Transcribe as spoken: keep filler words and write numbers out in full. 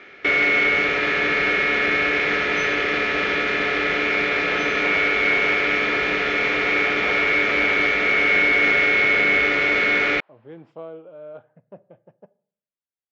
Auf jeden Fall, äh